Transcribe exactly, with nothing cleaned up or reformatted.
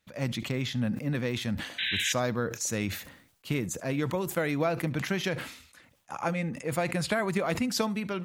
education and innovation with Cyber Safe Kids. Uh, you're both very welcome. Patricia, I mean, if I can start with you, I think some people